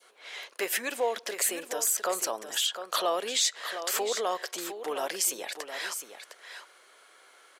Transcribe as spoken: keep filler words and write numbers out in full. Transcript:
Die Befürworter sehen das ganz anders. Klar ist, die Vorlage die polarisiert.